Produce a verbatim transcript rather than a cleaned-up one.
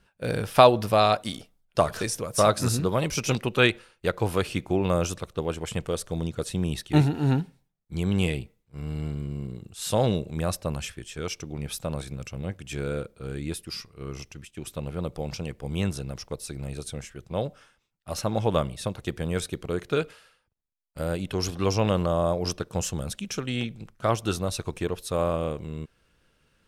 V dwa i tak, w tej sytuacji. Tak, zdecydowanie. Mhm. Przy czym tutaj jako wehikuł należy traktować właśnie pojazd komunikacji miejskiej. Mhm, Niemniej mm, są miasta na świecie, szczególnie w Stanach Zjednoczonych, gdzie jest już rzeczywiście ustanowione połączenie pomiędzy na przykład sygnalizacją świetlną a samochodami. Są takie pionierskie projekty i to już wdrożone na użytek konsumencki, czyli każdy z nas jako kierowca